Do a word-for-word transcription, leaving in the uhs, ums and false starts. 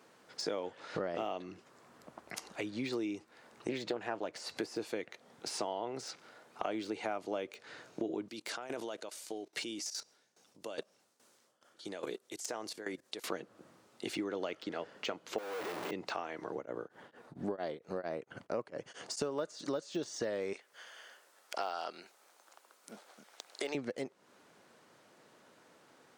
So right. um, I usually I usually don't have like specific songs. I usually have like what would be kind of like a full piece, but you know, it, it sounds very different if you were to like, you know, jump forward in, in time or whatever. Right, right. Okay. So let's let's just say um any in,